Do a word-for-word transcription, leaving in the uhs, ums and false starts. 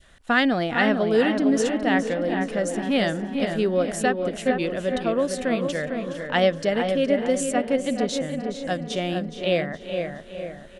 Finally, Finally, I have alluded I have to Mister Thackerley because to him, him, if he will accept the tribute of a total stranger, I have dedicated this second edition of Jane Eyre.